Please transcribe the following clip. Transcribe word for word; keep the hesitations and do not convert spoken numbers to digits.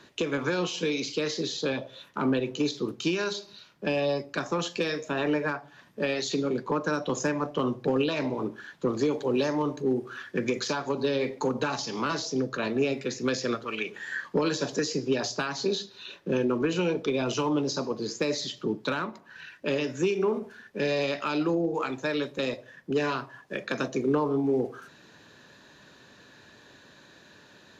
Και βεβαίως οι σχέσεις Αμερικής-Τουρκίας, καθώς και θα έλεγα συνολικότερα το θέμα των πολέμων, των δύο πολέμων που διεξάγονται κοντά σε εμάς, στην Ουκρανία και στη Μέση Ανατολή. Όλες αυτές οι διαστάσεις, νομίζω επηρεαζόμενες από τις θέσεις του Τραμπ, δίνουν αλλού, αν θέλετε, μια, κατά τη γνώμη μου,